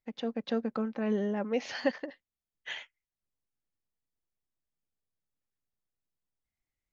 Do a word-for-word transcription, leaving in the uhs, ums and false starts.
que choca, choca contra la mesa.